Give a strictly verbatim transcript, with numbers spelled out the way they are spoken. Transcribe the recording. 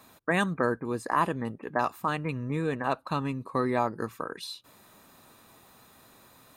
Rambert was adamant about finding new and upcoming choreographers.